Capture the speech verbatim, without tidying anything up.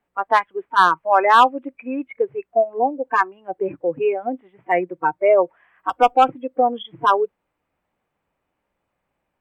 Boa tarde, Gustavo. Olha, alvo de críticas e com um longo caminho a percorrer antes de sair do papel, a proposta de planos de saúde